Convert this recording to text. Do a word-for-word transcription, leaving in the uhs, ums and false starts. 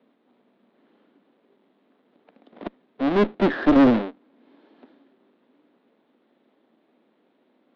Ну ты хрен.